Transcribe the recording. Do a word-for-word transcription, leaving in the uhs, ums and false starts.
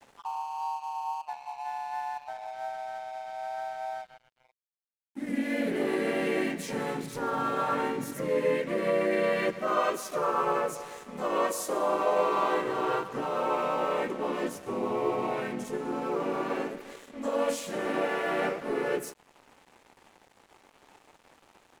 Ancient times beneath the stars, the Son of God was born to earth. The shepherds